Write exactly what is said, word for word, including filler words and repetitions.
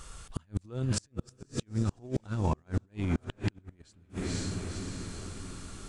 I have learned since that during a whole hour I raved deliriously.